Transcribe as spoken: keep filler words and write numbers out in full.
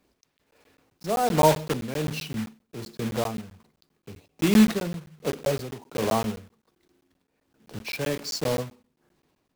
Zij mochten mensen besten gangen, durch Dinken et Eseruk gelangen. Der Schicksal